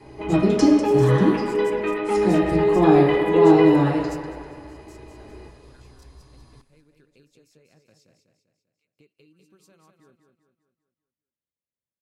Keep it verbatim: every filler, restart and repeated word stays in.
Mother did that? Scrap inquired, wide-eyed. Pay with your H S A F S A. Get eighty percent off your